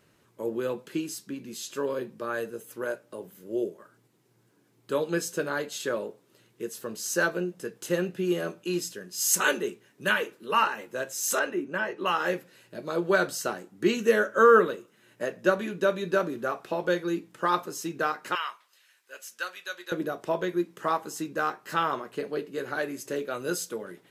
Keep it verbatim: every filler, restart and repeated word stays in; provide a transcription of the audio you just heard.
Or will peace be destroyed by the threat of war? Don't miss tonight's show. It's from seven to ten p m Eastern, Sunday Night Live. That's Sunday Night Live at my website. Be there early at w w w dot paul begley prophecy dot com. That's w w w dot paul begley prophecy dot com. I can't wait to get Heidi's take on this story.